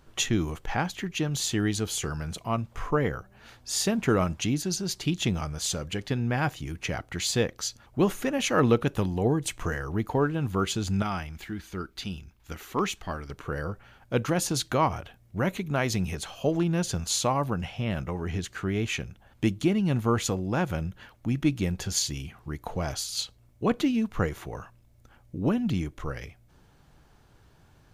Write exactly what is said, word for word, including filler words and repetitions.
two of Pastor Jim's series of sermons on prayer, centered on Jesus' teaching on the subject in Matthew chapter six. We'll finish our look at the Lord's Prayer recorded in verses nine through thirteen. The first part of the prayer addresses God, recognizing His holiness and sovereign hand over His creation. Beginning in verse eleven, we begin to see requests. What do you pray for? When do you pray?